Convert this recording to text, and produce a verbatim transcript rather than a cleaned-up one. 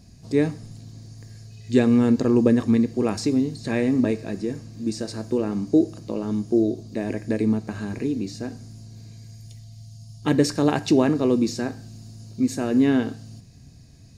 ya. Jangan terlalu banyak manipulasi, cahaya yang baik aja. Bisa satu lampu atau lampu direct dari matahari bisa. Ada skala acuan kalau bisa. Misalnya